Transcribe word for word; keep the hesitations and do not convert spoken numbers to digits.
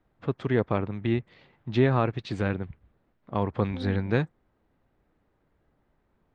tur yapardım. Bir C harfi çizerdim Avrupa'nın Hmm. üzerinde.